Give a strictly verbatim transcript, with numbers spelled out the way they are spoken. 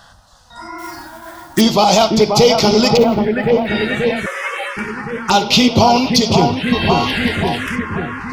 If I have to take a lick, I'll keep on ticking.